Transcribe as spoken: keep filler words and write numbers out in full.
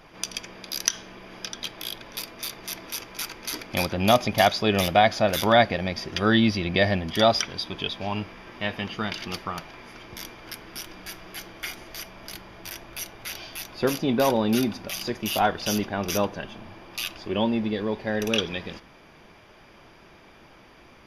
And with the nuts encapsulated on the back side of the bracket, it makes it very easy to go ahead and adjust this with just one half inch wrench from the front. Serpentine belt only needs about sixty-five or seventy pounds of belt tension, so we don't need to get real carried away with making it.